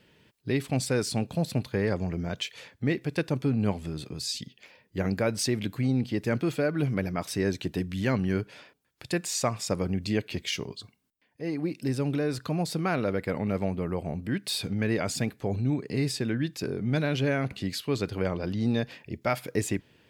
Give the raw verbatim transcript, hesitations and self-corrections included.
Les Françaises sont concentrées avant le match, mais peut-être un peu nerveuses aussi. Il y a un God Save the Queen qui était un peu faible, mais la Marseillaise qui était bien mieux. Peut-être ça, ça va nous dire quelque chose. Et oui, les Anglaises commencent mal avec un en avant de Laurent But, mêlé à cinq pour nous, et c'est le huit ménagère qui explose à travers la ligne, et paf, et c'est